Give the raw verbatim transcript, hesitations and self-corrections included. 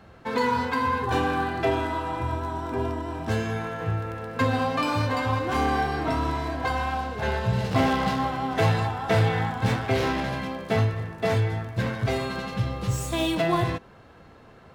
Say what